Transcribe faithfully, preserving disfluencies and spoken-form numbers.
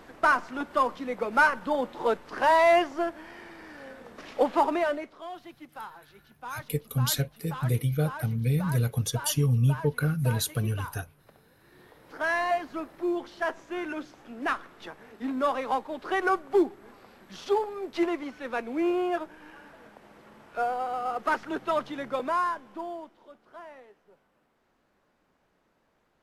Passe le temps qu'il est gomma, d'autres treize ont formé un étrange équipage. Équipage Aquest concepte équipage, deriva équipage, també équipage, de la concepció unívoca de l'espanyolitat. treize pour chasser le snark. Il n'aurait rencontré le bout. Zoom qui les vit s'évanouir. Euh, passe le temps qu'il est gomma, d'autres treize.